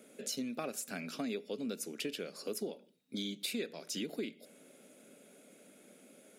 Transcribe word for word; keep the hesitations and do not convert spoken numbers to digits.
亲巴勒斯坦抗议活动的组织者合作，以确保集会